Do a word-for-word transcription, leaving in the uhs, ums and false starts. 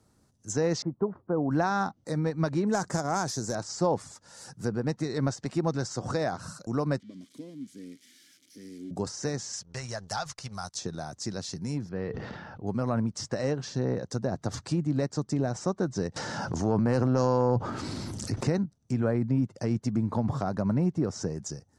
זה שיתוף פעולה, הם מגיעים להכרה שזה הסוף, ובאמת הם מספיקים עוד לשוחח. הוא לא מת במקום, והוא גוסס בידיו כמעט של האציל השני, והוא אומר לו, אני מצטער שאתה יודע, התפקיד אילץ אותי לעשות את זה. והוא אומר לו, כן, אילו הייתי, הייתי במקומך, גם אני הייתי עושה את זה.